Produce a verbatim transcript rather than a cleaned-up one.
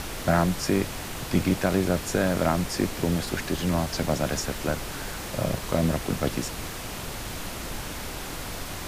v rámci digitalizace, v rámci průmyslu čtyři tečka nula třeba za deset let kolem roku dva tisíce.